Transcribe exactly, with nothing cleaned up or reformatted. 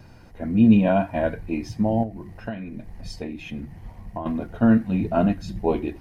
Kamenia had a small train station on the currently unexploited